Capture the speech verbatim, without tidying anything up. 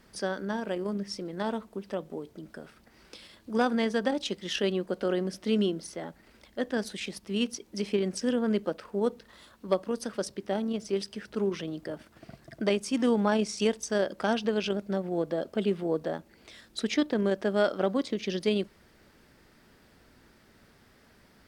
на районных семинарах культработников. Главная задача, к решению которой мы стремимся, это осуществить дифференцированный подход в вопросах воспитания сельских тружеников, дойти до ума и сердца каждого животновода, полевода. С учетом этого в работе учреждений